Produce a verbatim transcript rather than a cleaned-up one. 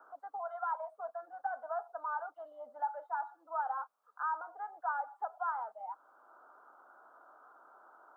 आयोजित होने वाले स्वतंत्रता दिवस समारोह के लिए जिला प्रशासन द्वारा आमंत्रण कार्ड छपवाया गया।